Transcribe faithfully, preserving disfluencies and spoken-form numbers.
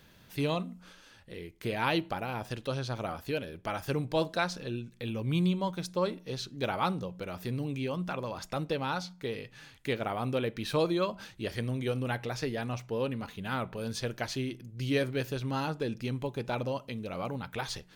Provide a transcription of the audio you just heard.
eh, que hay para hacer todas esas grabaciones. Para hacer un podcast, el, el, lo mínimo que estoy es grabando, pero haciendo un guión tardo bastante más que, que grabando el episodio, y haciendo un guión de una clase ya no os puedo ni imaginar. Pueden ser casi diez veces más del tiempo que tardo en grabar una clase.